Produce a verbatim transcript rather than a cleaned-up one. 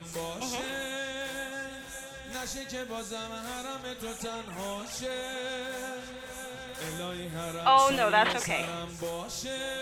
باشه نشه که بازم حرم تو تنها شه الهی حرم oh no that's okay